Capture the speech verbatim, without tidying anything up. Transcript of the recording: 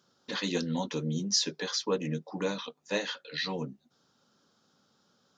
Le rayonnement domine se perçoit d'une couleur vert-jaune.